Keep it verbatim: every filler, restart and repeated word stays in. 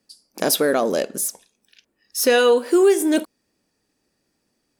That's where it all lives. So who is Nicole?